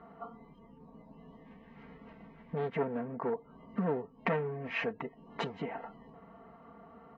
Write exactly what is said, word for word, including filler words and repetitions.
你就能够入真实的境界了。